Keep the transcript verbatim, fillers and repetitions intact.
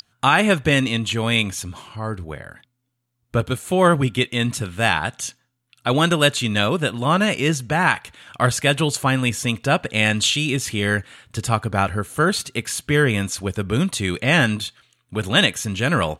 I have been enjoying some hardware. But before we get into that, I wanted to let you know that Lana is back. Our schedules finally synced up, and she is here to talk about her first experience with Ubuntu and with Linux in general.